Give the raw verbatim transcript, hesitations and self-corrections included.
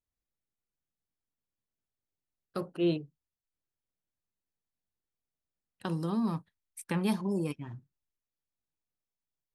اوكي. الله. بتعمليها هواية يعني؟